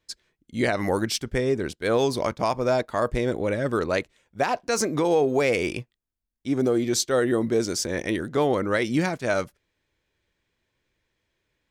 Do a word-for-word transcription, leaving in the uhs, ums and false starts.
You have a mortgage to pay. There's bills on top of that, car payment, whatever. Like that doesn't go away, even though you just started your own business and, and you're going, right? You have to have